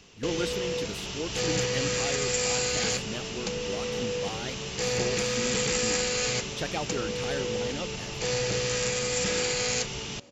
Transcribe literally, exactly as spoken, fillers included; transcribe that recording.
You're listening to the Sports News Empire Podcast Network, brought to you by Full Swing Computer. Check out their entire lineup at